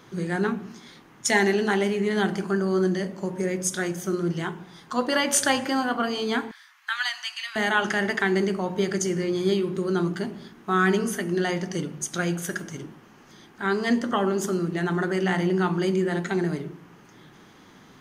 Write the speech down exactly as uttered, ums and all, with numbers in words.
കാരണം ചാനൽ നല്ല രീതിയിൽ നടത്തിക്കൊണ്ട് പോകുന്നുണ്ട്. കോപ്പിറൈറ്റ് സ്ട്രൈക്സ് ഒന്നുമില്ല. കോപ്പിറൈറ്റ് സ്ട്രൈക്ക് എന്നൊക്കെ പറഞ്ഞു കഴിഞ്ഞാൽ നമ്മൾ എന്തെങ്കിലും വേറെ ആൾക്കാരുടെ കണ്ടന്റ് കോപ്പിയൊക്കെ ചെയ്ത് കഴിഞ്ഞ് കഴിഞ്ഞാൽ യൂട്യൂബ് നമുക്ക് വാർണിംഗ് സിഗ്നലായിട്ട് തരും, സ്ട്രൈക്സ് ഒക്കെ തരും. അങ്ങനത്തെ പ്രോബ്ലംസ് ഒന്നുമില്ല. നമ്മുടെ പേരിൽ ആരെങ്കിലും കംപ്ലയിൻറ്റ് ചെയ്താലൊക്കെ അങ്ങനെ വരും.